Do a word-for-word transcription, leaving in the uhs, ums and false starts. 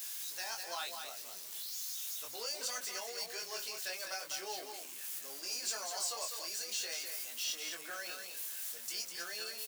That like button. The balloons aren't the only good-looking thing about jewelweed. The leaves are also a pleasing shape and shade of green. The deep green